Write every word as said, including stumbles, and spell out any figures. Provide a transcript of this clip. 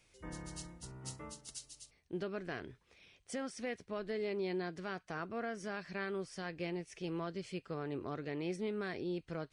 Dobar dan. Ceo svet podeljen je na dva tabora za hranu sa genetski modifikovanim organizmima i protiv